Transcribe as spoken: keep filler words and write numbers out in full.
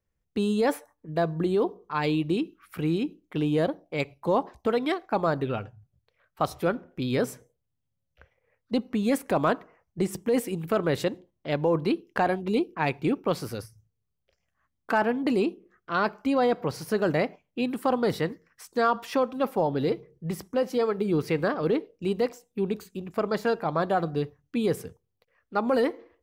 P S W I D free clear echo തുടങ്ങിയ കമാൻഡുകളാണ്. First one P S. The P S command displace information about the currently active processes. Currently ആക്റ്റീവായ പ്രോസസ്സുകളുടെ information സ്നാപ്ഷോട്ടിൻ്റെ ഫോമിൽ display ചെയ്യാൻ വേണ്ടി use ചെയ്യുന്ന ഒരു Linux Unix informational കമാൻഡാണെന്ത് P S. നമ്മൾ